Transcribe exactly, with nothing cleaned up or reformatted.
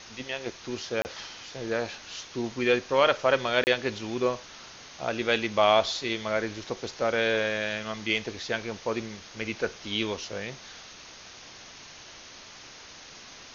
Dimmi anche tu se, se hai idee stupide, di provare a fare magari anche judo a livelli bassi, magari giusto per stare in un ambiente che sia anche un po' di meditativo, sai?